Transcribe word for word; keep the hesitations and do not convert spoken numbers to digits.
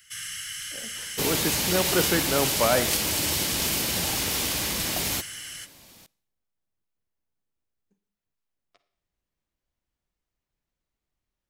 Poxa, esse não é um prefeito, não, pai.